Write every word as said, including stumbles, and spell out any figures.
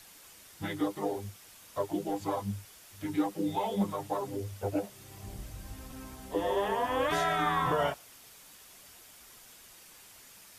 Megatron, aku bosan. Jadi aku mau menamparmu. Apa? Oh.